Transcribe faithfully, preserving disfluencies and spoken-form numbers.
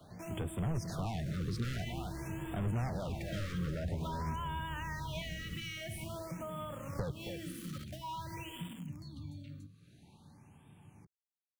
just, and I was crying. I was not, I was not like trying to let him in. But, but